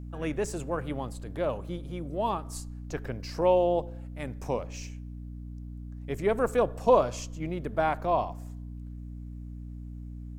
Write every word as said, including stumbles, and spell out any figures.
This is where he wants to go. He, he wants to control and push. If you ever feel pushed, you need to back off.